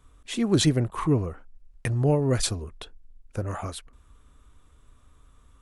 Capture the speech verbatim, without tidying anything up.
She was even crueler and more resolute than her husband.